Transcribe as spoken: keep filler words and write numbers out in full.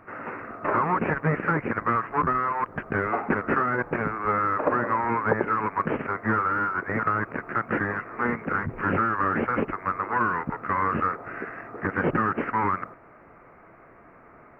I want you to be thinking about what I ought to do to try to uh, bring all of these elements together and unite the country and main thing, preserve our system in the world, because uh, if it starts falling